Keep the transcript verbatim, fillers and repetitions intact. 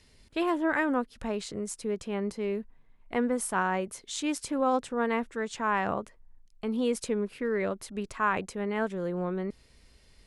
She has her own occupations to attend to, and besides, she is too old to run after a child, and he is too mercurial to be tied to an elderly woman.